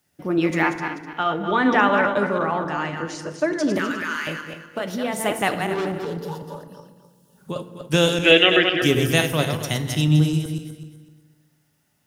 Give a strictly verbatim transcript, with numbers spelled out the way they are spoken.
when you're drafting a one dollar overall guy versus the thirteen dollar guy, but he has like that one. Well, the, the number yeah, is that for like a ten team league?